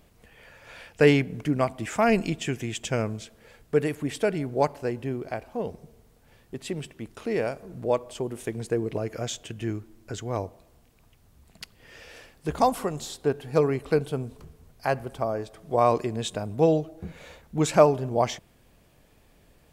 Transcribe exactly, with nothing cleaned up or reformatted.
They do not define each of these terms, but if we study what they do at home, it seems to be clear what sort of things they would like us to do as well. The conference that Hillary Clinton advertised while in Istanbul was held in Washington.